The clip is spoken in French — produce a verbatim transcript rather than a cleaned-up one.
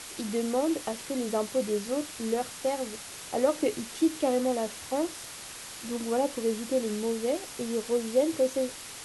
ils demandent à ce que les impôts des autres leur servent, alors qu'ils quittent carrément la France. Donc voilà, pour éviter les mauvais, et ils reviennent quand il